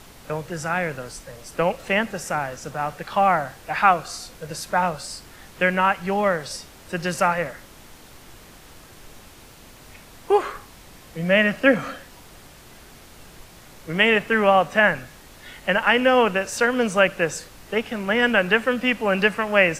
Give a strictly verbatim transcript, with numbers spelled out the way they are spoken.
Don't desire those things. Don't fantasize about the car, the house, or the spouse. They're not yours to desire. Whew, we made it through. We made it through all ten. And I know that sermons like this, they can land on different people in different ways.